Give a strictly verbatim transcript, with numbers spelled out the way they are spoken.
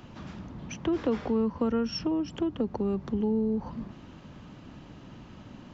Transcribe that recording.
что такое хорошо что такое плохо